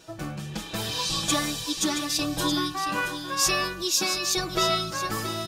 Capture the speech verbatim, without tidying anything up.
转一转身体，伸一伸手臂。